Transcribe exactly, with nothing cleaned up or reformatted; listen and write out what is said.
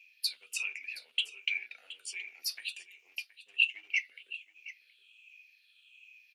über zeitliche Autorität angesehen als richtig und nicht widersprüchlich.